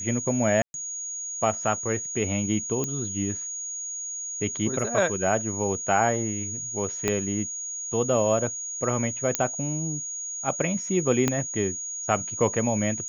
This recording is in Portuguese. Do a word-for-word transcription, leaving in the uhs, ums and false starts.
Imagino como é passar por esse perrengue aí todos os dias. Ter que ir Pois para a é, faculdade, voltar e você ali toda hora provavelmente vai estar com apreensivo ali, né? Porque sabe que qualquer momento